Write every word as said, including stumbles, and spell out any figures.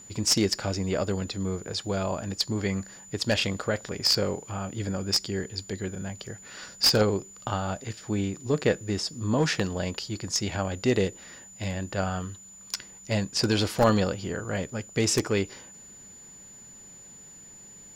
you can see it's causing the other one to move as well, and it's moving, it's meshing correctly, so uh, even though this gear is bigger than that gear. So uh, if we look at this motion link, you can see how I did it, and um, and so there's a formula here, right? Like basically